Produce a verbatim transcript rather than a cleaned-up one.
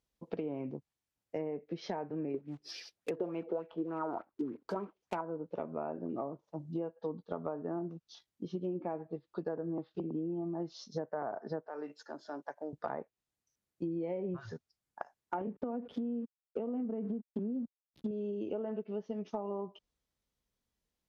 compreendo. É puxado mesmo. Eu também estou aqui na, cansada do trabalho, nossa, o dia todo trabalhando. E cheguei em casa, tive que cuidar da minha filhinha, mas já está já tá ali descansando, está com o pai. E é isso. Aí estou aqui, eu lembrei de ti, que eu lembro que você me falou que